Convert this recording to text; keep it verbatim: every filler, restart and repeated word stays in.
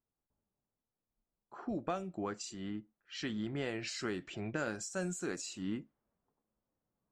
库班国旗是一面水平的三色旗。